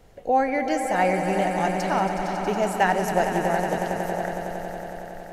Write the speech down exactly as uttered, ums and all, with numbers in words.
or your desired unit on top because that is what you are looking for.